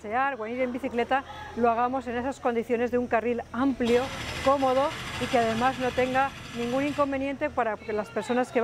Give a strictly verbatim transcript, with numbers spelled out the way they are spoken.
o ir en bicicleta lo hagamos en esas condiciones de un carril amplio, cómodo y que además no tenga ningún inconveniente para que las personas que